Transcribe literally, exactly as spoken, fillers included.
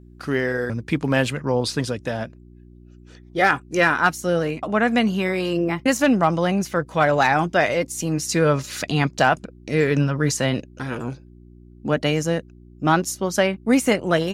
career and the people management roles, things like that? Yeah, yeah, absolutely. What I've been hearing, it's been rumblings for quite a while, but it seems to have amped up in the recent, I don't know, what day is it? Months, we'll say. Recently,